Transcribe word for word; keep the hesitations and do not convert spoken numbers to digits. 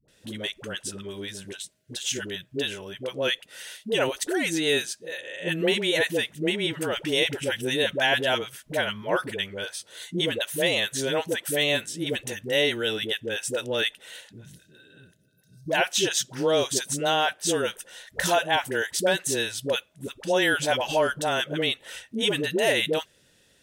you make prints of the movies or just distribute digitally. But, like, you know, what's crazy is, and maybe I think, maybe even from a P A perspective, they did a bad job of kind of marketing this, even to fans, because I don't think fans, even today, really get this, that, like, that's just gross. It's not sort of cut after expenses, but the players have a hard time. I mean, even today, don't